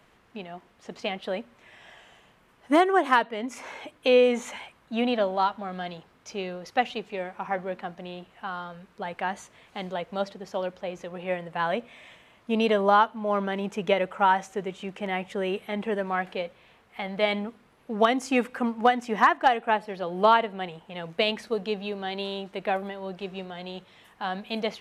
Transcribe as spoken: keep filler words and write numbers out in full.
you know, substantially. Then what happens is you need a lot more money to, especially if you're a hardware company um, like us and like most of the solar plays that were here in the Valley. You need a lot more money to get across so that you can actually enter the market. And then once you've com once you have got across, there's a lot of money. You know, banks will give you money, the government will give you money, um, industry